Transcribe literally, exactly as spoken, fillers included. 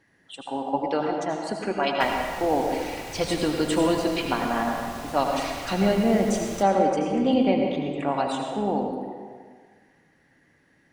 고 거기도 한참 숲을 많이 다녔고 제주도도 좋은 숲이 많아. 그래서 가면은 진짜로 이제 힐링이 되는 느낌이 들어가지고